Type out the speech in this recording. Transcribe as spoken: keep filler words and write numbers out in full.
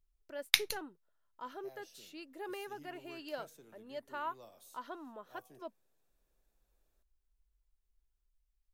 प्रस्थितम्। अहं तत् शीघ्रमेव गर्हेय, अन्यथा अहं महत्त्व